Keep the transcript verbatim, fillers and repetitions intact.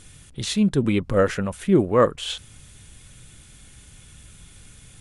He seemed to be a person of few words.